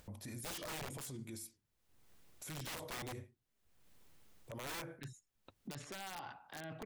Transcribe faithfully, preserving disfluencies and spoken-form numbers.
ما بتأذيش اي مفاصل الجسم، مفيش ضغط عليها. تمام. بس بس انا